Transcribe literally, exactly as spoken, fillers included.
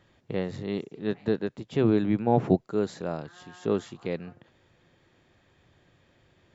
Yes, eh, the, the the teacher will be more focused lah, she, so she can